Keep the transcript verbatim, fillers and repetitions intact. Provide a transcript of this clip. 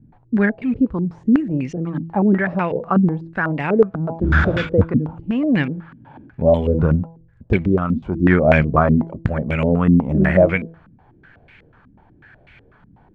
where can people see these? I mean, I wonder how others found out about them so that they could obtain them. Well, Linda, to be honest with you, I'm by appointment only, and I haven't